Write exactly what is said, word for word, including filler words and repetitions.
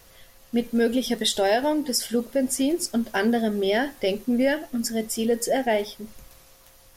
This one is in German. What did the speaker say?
Mit möglicher Besteuerung des Flugbenzins und anderem mehr denken wir, unsere Ziele zu erreichen.